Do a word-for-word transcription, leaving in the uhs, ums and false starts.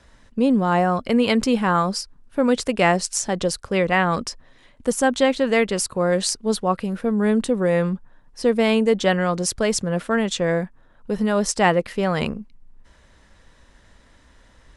Meanwhile, in the empty house, from which the guests had just cleared out, the subject of their discourse was walking from room to room, surveying the general displacement of furniture, with no ecstatic feeling.